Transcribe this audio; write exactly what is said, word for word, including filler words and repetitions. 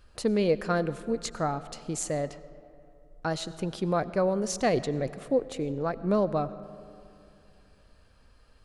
To me, a kind of witchcraft, he said. I should think you might go on the stage and make a fortune, like Melba.